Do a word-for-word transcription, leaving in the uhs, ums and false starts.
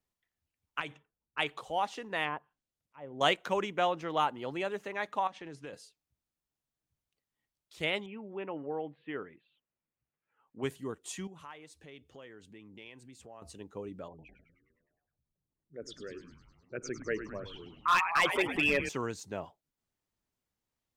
I I caution that. I like Cody Bellinger a lot. And the only other thing I caution is this. Can you win a World Series with your two highest paid players being Dansby Swanson and Cody Bellinger? That's great. That's a great question. I, I think the answer is no.